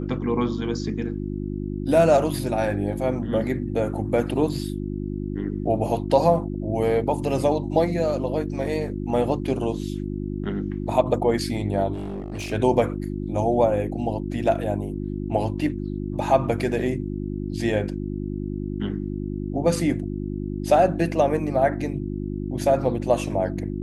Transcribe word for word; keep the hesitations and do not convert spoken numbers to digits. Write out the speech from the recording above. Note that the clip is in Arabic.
بتاكلوا رز بس كده؟ لا لا، رز العادي يعني فاهم، مم. بجيب كوباية رز مم. وبحطها وبفضل ازود مية لغاية ما ايه ما يغطي الرز مم. بحبة كويسين يعني، مش يا دوبك اللي هو يكون مغطيه، لا يعني مغطيه بحبة كده ايه زيادة، مم. وبسيبه. ساعات بيطلع مني معجن وساعات ما بيطلعش معجن.